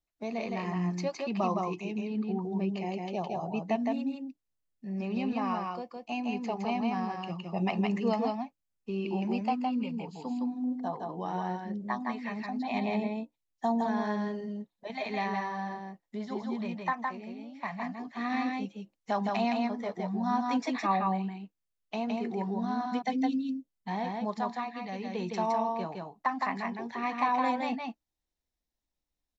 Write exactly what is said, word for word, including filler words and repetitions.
Với lại là trước khi bầu thì em nên uống mấy cái kiểu uh, vitamin. Nếu như mà có em thì chồng em mà kiểu khỏe mạnh bình thường ấy thì uống vitamin để bổ sung kiểu uh, tăng đề kháng cho mẹ này. Xong uh, với lại là ví dụ như để tăng cái khả năng thụ thai thì chồng em có thể uống uh, tinh chất hào này, em thì uống uh, vitamin. Đấy, một trong hai cái đấy để cho kiểu tăng khả năng thụ thai cao lên này.